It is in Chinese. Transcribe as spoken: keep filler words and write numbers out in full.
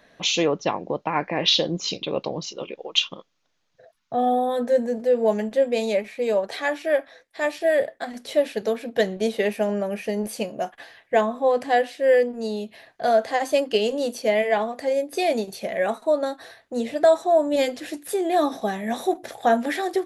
是有讲过大概申请这个东西的流程。哦，对对对，我们这边也是有，他是他是，哎，确实都是本地学生能申请的。然后他是你，呃，他先给你钱，然后他先借你钱，然后呢，你是到后面就是尽量还，然后还不上就